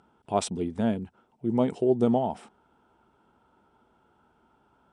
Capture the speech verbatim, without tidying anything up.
Possibly then, we might hold them off.